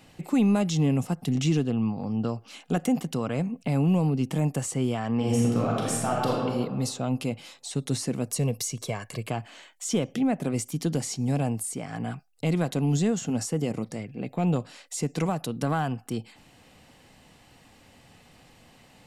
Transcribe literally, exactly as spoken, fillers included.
le cui immagini hanno fatto il giro del mondo. L'attentatore è un uomo di trentasei anni, è stato arrestato e messo anche sotto osservazione psichiatrica. Si è prima travestito da signora anziana, è arrivato al museo su una sedia a rotelle. Quando si è trovato davanti